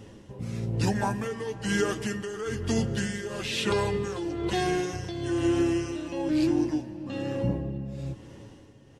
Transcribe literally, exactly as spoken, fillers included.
Di uma melodia que endereito dia chama eu quem eu juro.